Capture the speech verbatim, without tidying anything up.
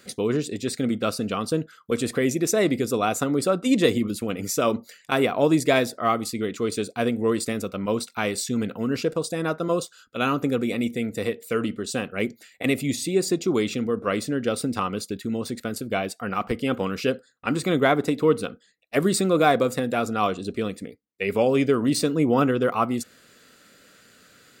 exposures is just going to be Dustin Johnson, which is crazy to say because the last time we saw D J, he was winning. So uh, yeah, all these guys are obviously great choices. I think Rory stands out the most. I assume in ownership he'll stand out the most, but I don't think it'll be anything to hit thirty percent, right? And if you see a situation where Bryson or Justin Thomas, the two most expensive guys, are not picking up ownership, I'm just going to gravitate towards them. Every single guy above ten thousand dollars is appealing to me. They've all either recently won or they're obviously